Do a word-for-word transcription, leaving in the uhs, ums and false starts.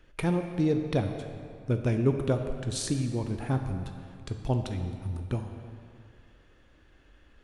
Cannot be a doubt that they looked up to see what had happened to Ponting and the dog.